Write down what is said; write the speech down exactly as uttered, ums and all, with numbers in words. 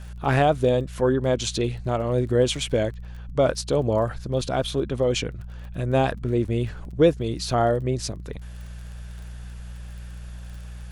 I have then, for your majesty, not only the greatest respect, but still more, the most absolute devotion, and that, believe me, with me, sire, means something.